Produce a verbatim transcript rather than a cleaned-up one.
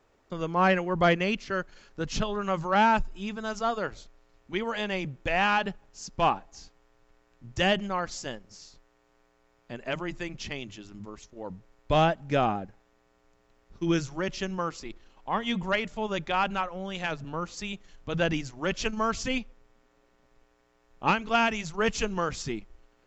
of the mind, and were by nature the children of wrath, even as others. We were in a bad spot, dead in our sins. And everything changes in verse four. But God, who is rich in mercy. Aren't you grateful that God not only has mercy, but that he's rich in mercy? I'm glad he's rich in mercy.